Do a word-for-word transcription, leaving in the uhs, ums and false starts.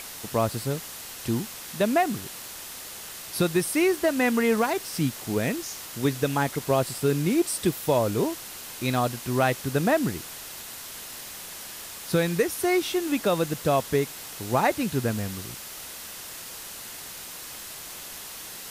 processor to the memory. So this is the memory write sequence which the microprocessor needs to follow in order to write to the memory. So in this session we cover the topic writing to the memory.